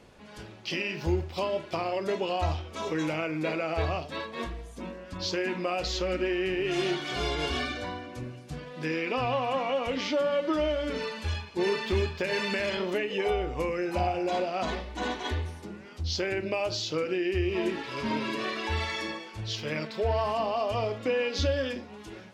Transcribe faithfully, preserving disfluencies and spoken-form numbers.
Qui vous prend par le bras, oh là là là, c'est maçonnique. Des loges bleues où tout est merveilleux, oh là là là, c'est maçonnique. Se faire trois baisers